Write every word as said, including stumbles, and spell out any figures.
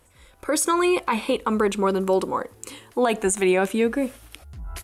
Personally, I hate Umbridge more than Voldemort. Like this video if you agree.